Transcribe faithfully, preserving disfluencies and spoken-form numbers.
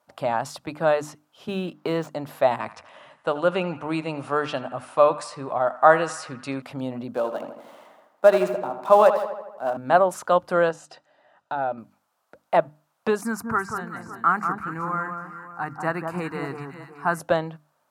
podcast because he is, in fact, the living, breathing version of folks who are artists who do community building. But he's a poet, a metal sculpturist, um, a business person, an entrepreneur, a dedicated husband,